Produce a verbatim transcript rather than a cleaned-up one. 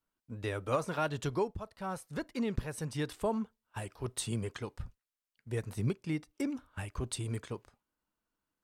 Der Börsenradio To Go Podcast wird Ihnen präsentiert vom Heiko Theme Club. Werden Sie Mitglied im Heiko Theme Club.